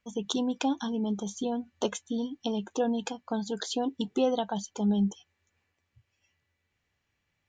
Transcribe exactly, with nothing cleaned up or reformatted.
Hace química, alimentación, textil, electrónica, construcción y piedra básicamente.